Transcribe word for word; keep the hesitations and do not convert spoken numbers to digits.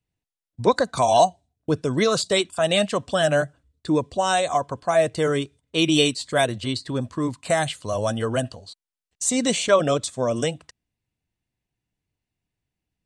Book a call with the Real Estate Financial Planner to apply our proprietary eighty-eight strategies to improve cash flow on your rentals. See the show notes for a link